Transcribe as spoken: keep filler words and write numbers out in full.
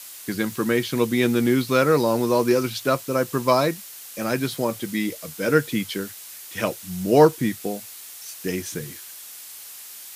because information will be in the newsletter along with all the other stuff that I provide. And I just want to be a better teacher to help more people stay safe.